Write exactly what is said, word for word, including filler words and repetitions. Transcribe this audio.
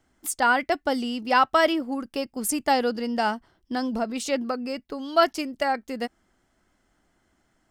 ಸ್ಟಾರ್ಟಪ್ಪಲ್ಲಿ ವ್ಯಾಪಾರಿ ಹೂಡ್ಕೆ ಕುಸೀತಾ ಇರೋದ್ರಿಂದ ನಂಗ್ ಭವಿಷ್ಯದ್ ಬಗ್ಗೆ ತುಂಬಾ ಚಿಂತೆ ಆಗ್ತಿದೆ.